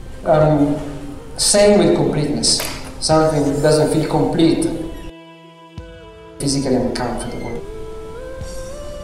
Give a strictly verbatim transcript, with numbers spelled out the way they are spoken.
Um, same with completeness. Something that doesn't feel complete. Physically uncomfortable.